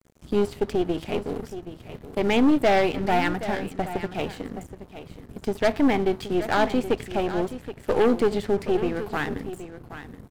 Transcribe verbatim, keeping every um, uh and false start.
used for T V cables. They mainly vary in diameter and specifications. It is recommended to use R G six cables for all digital T V requirements.